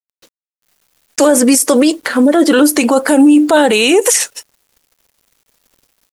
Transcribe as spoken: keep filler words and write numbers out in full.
¿Tú has visto mi cámara? Yo los tengo acá en mi pared.